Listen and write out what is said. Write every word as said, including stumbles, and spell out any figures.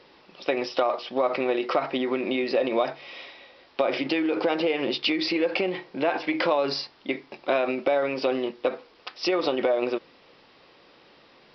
thing starts working really crappy, you wouldn't use it anyway. But if you do look around here and it's juicy looking, that's because your um, bearings on your, the seals on your bearings are